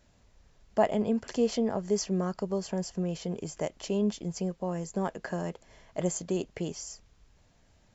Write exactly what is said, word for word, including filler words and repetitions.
but an implication of this remarkable transformation is that change in Singapore has not occurred at A sedate pace